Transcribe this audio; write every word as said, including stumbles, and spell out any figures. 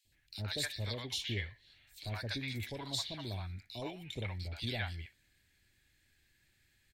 Aquesta reducció fa que tingui forma semblant a un tronc de piràmide.